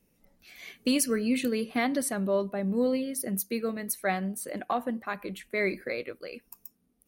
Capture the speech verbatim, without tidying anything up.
These were usually hand-assembled by Mooley's and Spiegelman's friends and often packaged very creatively.